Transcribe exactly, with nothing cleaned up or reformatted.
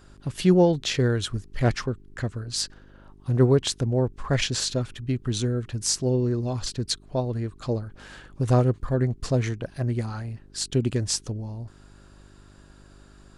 a few old chairs with patchwork covers, under which the more precious stuff to be preserved had slowly lost its quality of color, without imparting pleasure to any eye, stood against the wall.